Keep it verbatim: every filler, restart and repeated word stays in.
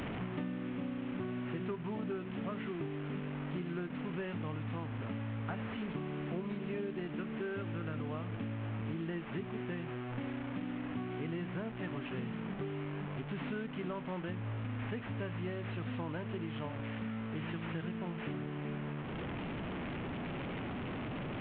C'est au bout de trois jours qu'ils le trouvèrent dans le temple, assis au milieu des docteurs de la loi. Il les écoutait et les interrogeait. Et tous ceux qui l'entendaient s'extasiaient sur son intelligence et sur ses réponses.